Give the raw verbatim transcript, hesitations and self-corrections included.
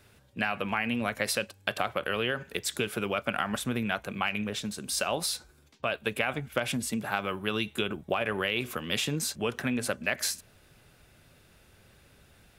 Now, the mining, like I said, I talked about earlier, it's good for the weapon armor smithing, not the mining missions themselves. But the gathering professions seem to have a really good wide array for missions. Wood cutting is up next.